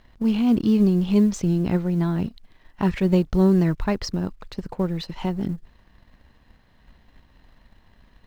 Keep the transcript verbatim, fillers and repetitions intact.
We had evening hymn singing every night, after they'd blown their pipe smoke to the quarters of heaven.